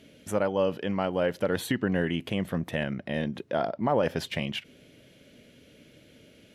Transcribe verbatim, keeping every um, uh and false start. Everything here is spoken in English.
that I love in my life that are super nerdy came from Tim, and uh, my life has changed.